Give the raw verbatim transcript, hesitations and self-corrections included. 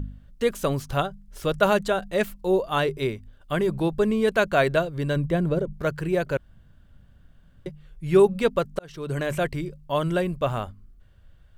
प्रत्येक संस्था स्वतःच्या एफओआयए आणि गोपनीयता कायदा विनंत्यांवर प्रक्रिया करते. योग्य पत्ता शोधण्यासाठी ऑनलाइन पहा.